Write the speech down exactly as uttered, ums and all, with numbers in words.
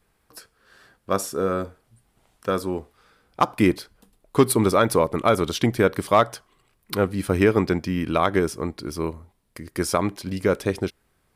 was äh, da so abgeht. Kurz, um das einzuordnen. Also, das Stinktier hat gefragt, äh, wie verheerend denn die Lage ist und so g- gesamtligatechnisch